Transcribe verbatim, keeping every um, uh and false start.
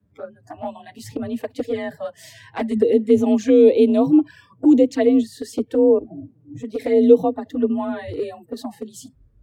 notamment dans l'industrie manufacturière, a des, des enjeux énormes, ou des challenges sociétaux. Je dirais l'Europe à tout le moins, et on peut s'en féliciter.